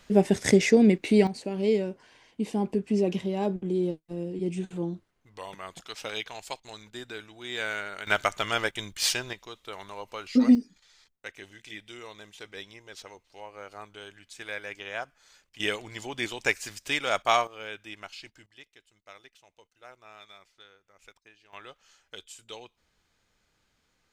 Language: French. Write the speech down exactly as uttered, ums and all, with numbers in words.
Il va faire très chaud, mais puis en soirée, euh, il fait un peu plus agréable et euh, il y a du vent. Bon, ben en tout cas, ça réconforte mon idée de louer euh, un appartement avec une piscine. Écoute, on n'aura pas le choix. Oui. Fait que vu que les deux, on aime se baigner, mais ça va pouvoir euh, rendre euh, l'utile à l'agréable. Puis euh, au niveau des autres activités, là, à part euh, des marchés publics que tu me parlais qui sont populaires dans, dans, ce- dans cette région-là, as-tu d'autres